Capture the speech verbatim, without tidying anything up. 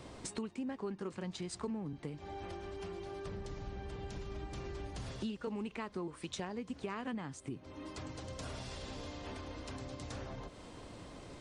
St'ultima contro Francesco Monte. Il comunicato ufficiale di Chiara Nasti.